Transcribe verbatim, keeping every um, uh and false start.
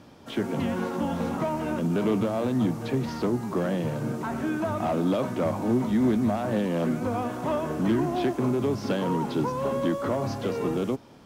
chicken. And little darling, you taste so grand. I love to hold you in my hand. New chicken little sandwiches, you cost just a little.